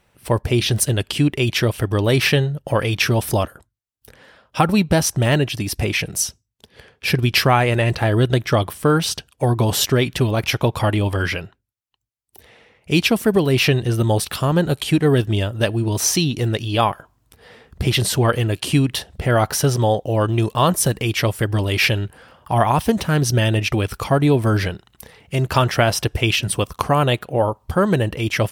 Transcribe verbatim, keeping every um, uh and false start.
for patients in acute atrial fibrillation or atrial flutter. How do we best manage these patients? Should we try an antiarrhythmic drug first or go straight to electrical cardioversion? Atrial fibrillation is the most common acute arrhythmia that we will see in the E R. Patients who are in acute, paroxysmal, or new onset atrial fibrillation are oftentimes managed with cardioversion, in contrast to patients with chronic or permanent atrial